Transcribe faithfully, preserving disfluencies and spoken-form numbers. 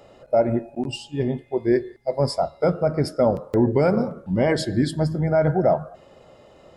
em recursos e a gente poder avançar, tanto na questão urbana, comércio, serviço, mas também na área rural.